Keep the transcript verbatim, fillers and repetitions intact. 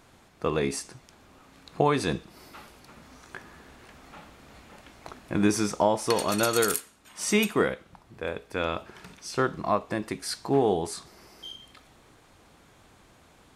the laced poison. And this is also another secret that uh, certain authentic schools